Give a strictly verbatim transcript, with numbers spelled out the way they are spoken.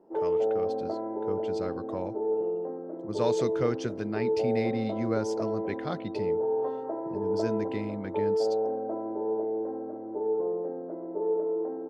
college coaches, coach, as I recall. Was also coach of the nineteen eighty U S Olympic hockey team, and it was in the game against